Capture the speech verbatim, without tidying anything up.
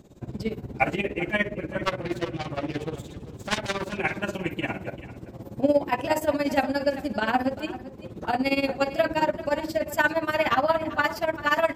આજે એકાએક પત્રકાર પરિષદમાં આવ્યા છો, શા કારણોસર આટલા સમય ક્યાં હતા? હું આટલા સમય જામનગરથી બહાર હતી અને પત્રકાર પરિષદ સામે મારે આવવાનું પાછળ કારણ